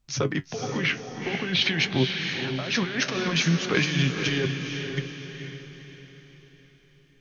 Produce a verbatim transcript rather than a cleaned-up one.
sabe? E poucos, poucos desses filmes, tipo, acho que o grande problema de filmes de, de, de